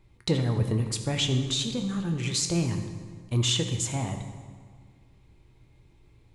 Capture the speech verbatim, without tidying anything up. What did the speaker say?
at her with an expression she did not understand and shook his head.